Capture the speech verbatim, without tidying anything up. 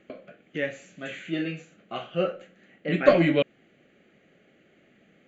Yes, my feelings are hurt. And we my thought we were